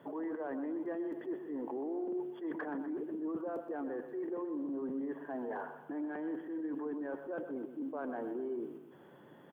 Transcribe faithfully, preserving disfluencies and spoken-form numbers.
ဝေကငြိမ်းချမ်းရေးဖြစ်စဉ်ကိုခြေခံပြီးအမျိုးသားပြန်လည်စည်းလုံးညီညွတ်ရေးဆိုင်ရာနိုင်ငံရေးဆွေးနွေးပွဲများစတင်ကျင်းပနိုင်ရေး